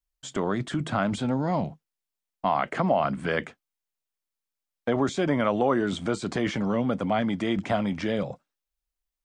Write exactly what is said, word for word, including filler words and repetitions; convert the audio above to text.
story two times in a row. Aw, come on, Vic. They were sitting in a lawyer's visitation room at the Miami-Dade County Jail.